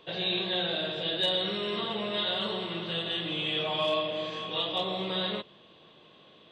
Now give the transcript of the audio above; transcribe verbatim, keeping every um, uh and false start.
فدمرناهم تدميرا وقوم